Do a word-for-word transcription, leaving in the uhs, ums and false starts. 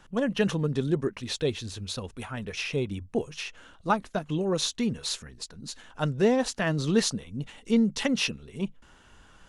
When a gentleman deliberately stations himself behind a shady bush, like that Laurustinus, for instance, and there stands listening, intentionally,